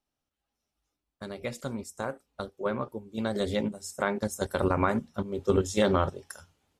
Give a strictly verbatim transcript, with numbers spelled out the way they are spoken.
En aquesta amistat, el poema combina llegendes franques de Carlemany amb mitologia nòrdica.